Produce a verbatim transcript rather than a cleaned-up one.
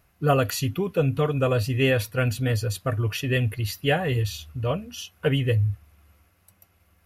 La laxitud entorn de les idees transmeses per l'Occident cristià és, doncs, evident.